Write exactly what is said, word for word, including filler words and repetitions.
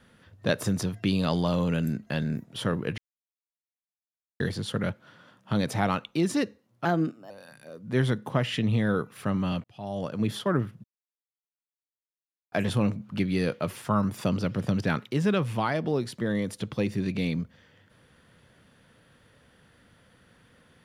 that sense of being alone and, and sort of has sort of hung its hat on. Is it, um, uh, there's a question here from uh, Paul, and we've sort of, I just want to give you a firm thumbs up or thumbs down. Is it a viable experience to play through the game